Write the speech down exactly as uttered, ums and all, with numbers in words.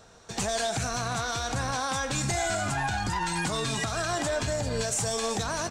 ಹಾರಾಡಿದೆ ಹೊಂಬಾನ ಬೆಲ್ಲ ಸಂಗಾತಿ